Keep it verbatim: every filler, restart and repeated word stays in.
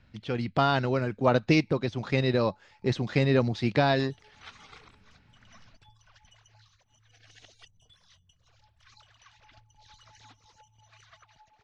el choripán, o bueno, el cuarteto, que es un género, es un género musical.